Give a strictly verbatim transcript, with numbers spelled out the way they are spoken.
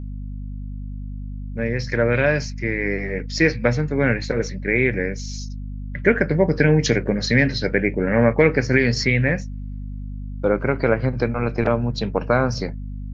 No, y es que la verdad es que sí es bastante buena, la historia es increíble. Es... Creo que tampoco tiene mucho reconocimiento esa película, ¿no? Me acuerdo que salió en cines, pero creo que la gente no le tiraba mucha importancia.